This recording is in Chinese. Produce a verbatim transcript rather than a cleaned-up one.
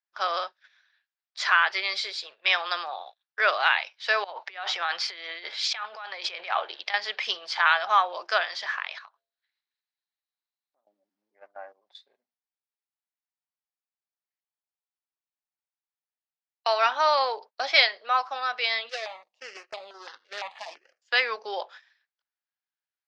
喝茶这件事情没有那么热爱，所以我比较喜欢吃相关的一些料理，但是品茶的话我个人是还好。嗯，原来如此。哦，然后而且猫空那边又距离动物园没有太远，所以如果